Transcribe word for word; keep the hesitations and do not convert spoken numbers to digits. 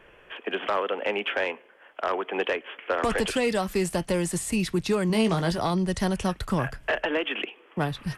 It is valid on any train uh, within the dates that are But printed. The trade-off is that there is a seat with your name on it on the ten o'clock to Cork. Uh, allegedly. Right.